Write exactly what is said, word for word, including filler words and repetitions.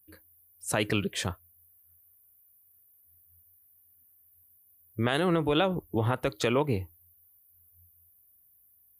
Cycle rickshaw. मैंने उन्हें बोला, वहां तक चलोगे?